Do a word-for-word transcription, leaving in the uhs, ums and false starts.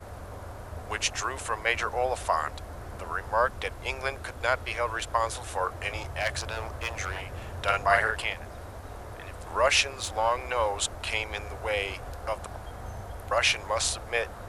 which drew from Major Oliphant the remark that England could not be held responsible for any accidental injury done by her cannon. And if the Russians' long nose came in the way of the Russian must submit